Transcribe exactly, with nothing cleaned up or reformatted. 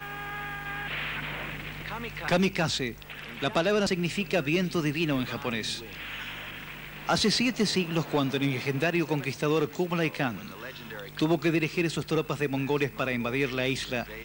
Kamikaze. La palabra significa viento divino en japonés. Hace siete siglos, cuando el legendario conquistador Kublai Khan tuvo que dirigir sus tropas de Mongoles para invadir la isla,